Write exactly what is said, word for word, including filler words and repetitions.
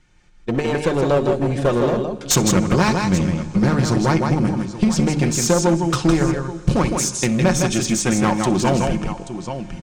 The man fell in love with who he fell in love. So when a black man marries a white woman, he's making several clear points and messages he's sending out to his own people.